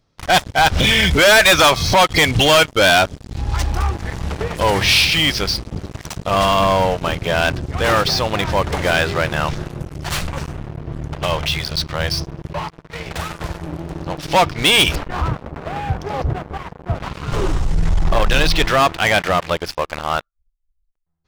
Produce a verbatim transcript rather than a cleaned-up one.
That is a fucking bloodbath. Oh, Jesus. Oh my god. There are so many fucking guys right now. Oh, Jesus Christ. Oh, fuck me! Oh, did I just get dropped? I got dropped like it's fucking hot.